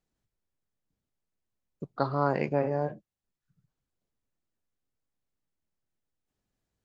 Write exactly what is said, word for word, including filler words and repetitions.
तो कहाँ आएगा यार?